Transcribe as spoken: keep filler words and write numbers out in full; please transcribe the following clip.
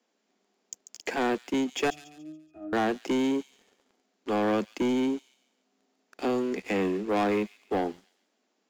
Khadijah, Noradi, Noroti, Ng and Roy Wong.